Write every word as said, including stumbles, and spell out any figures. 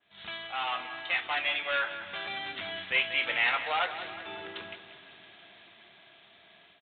Um, can't find anywhere safety banana plugs.